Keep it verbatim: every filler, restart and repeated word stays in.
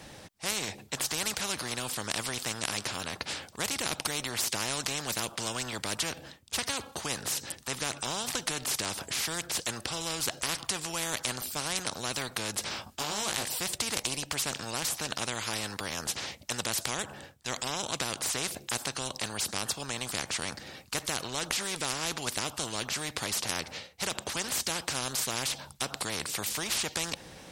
Hey, it's Danny Pellegrino from Everything Iconic. Ready to upgrade your style game without blowing your budget? Check out Quince. They've got all the good stuff, shirts and polos, activewear, and fine leather goods, all at fifty to eighty percent less than other high-end brands. And the best part? They're all about safe, ethical, and responsible manufacturing. Get that luxury vibe without the luxury price tag. Hit up quince.com slash upgrade for free shipping